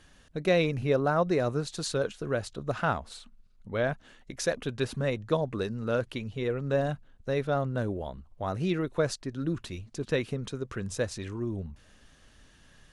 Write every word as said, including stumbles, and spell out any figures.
Again he allowed the others to search the rest of the house, where, except a dismayed goblin lurking here and there, they found no one, while he requested Looty to take him to the princess's room.